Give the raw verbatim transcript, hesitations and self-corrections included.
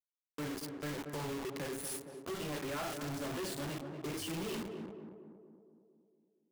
It's very cool because looking at the options on this one, it's unique.